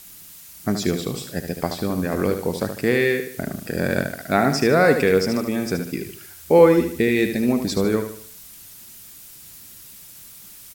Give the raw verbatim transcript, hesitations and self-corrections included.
ansiosos, este espacio donde hablo de cosas que, bueno, que dan ansiedad y que a veces no tienen sentido. Hoy eh, tengo un episodio